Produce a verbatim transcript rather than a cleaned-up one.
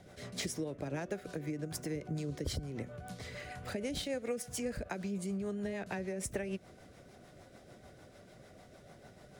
Число аппаратов в ведомстве не уточнили. Входящая в Ростех объединенная авиастроительная